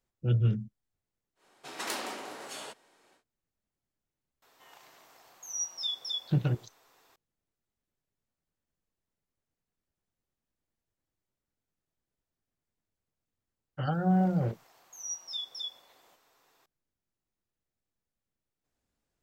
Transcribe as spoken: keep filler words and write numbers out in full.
Uhum. Ah,